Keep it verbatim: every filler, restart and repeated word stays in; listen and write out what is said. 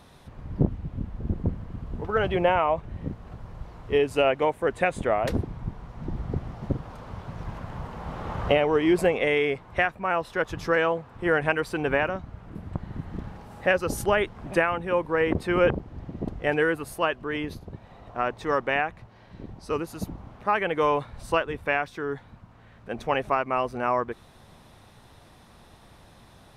What we're going to do now is uh, go for a test drive. And we're using a half mile stretch of trail here in Henderson, Nevada. Has a slight downhill grade to it, and there is a slight breeze uh, to our back. So this is probably going to go slightly faster than twenty-five miles an hour.